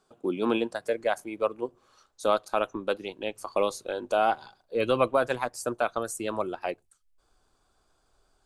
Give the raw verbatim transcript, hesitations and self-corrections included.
واليوم اللي انت هترجع فيه برضو سواء تتحرك من بدري هناك، فخلاص انت يا دوبك بقى تلحق تستمتع خمس ايام ولا حاجه.